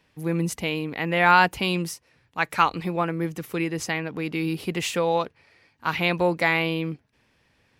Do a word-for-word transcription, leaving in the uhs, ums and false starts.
women's team. And there are teams like Carlton who want to move the footy the same that we do, hit a short, a handball game,